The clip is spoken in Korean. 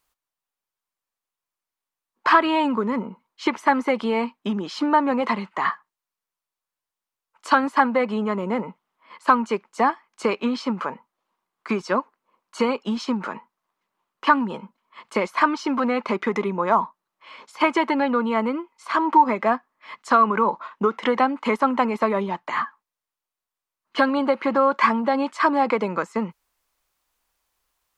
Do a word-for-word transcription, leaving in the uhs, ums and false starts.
파리의 인구는 십삼 세기에 이미 십만 명에 달했다. 천삼백이 년에는 성직자 제일 신분, 귀족 제이 신분, 평민 제삼 신분의 대표들이 모여 세제 등을 논의하는 삼부회가 처음으로 노트르담 대성당에서 열렸다. 평민 대표도 당당히 참여하게 된 것은